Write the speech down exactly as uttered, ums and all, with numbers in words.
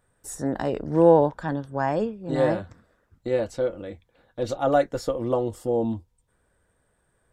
It's a raw kind of way, you know? Yeah, yeah, totally. It's, I like the sort of long form